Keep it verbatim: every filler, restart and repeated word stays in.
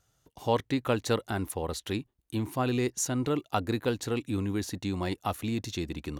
Horticulture and forestry, ഇംഫാലിലെ central agricultural യൂണിവേഴ്സിറ്റിയുമായി affiliate ചെയ്തിരിക്കുന്നു.